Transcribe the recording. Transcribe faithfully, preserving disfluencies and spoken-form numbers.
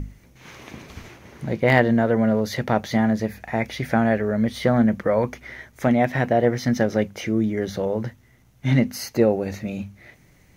Like, I had another one of those hip-hop Santas. I actually found out at a rummage sale and it broke. Funny, I've had that ever since I was like two years old. And it's still with me.